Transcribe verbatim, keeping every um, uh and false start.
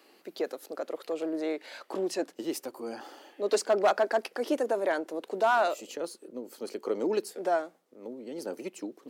пикетов, на которых тоже людей крутят. Есть такое. Ну, то есть, как бы, а как, какие тогда варианты? Вот куда... Сейчас, ну, в смысле, кроме улиц? Да. Ну, я не знаю, в YouTube.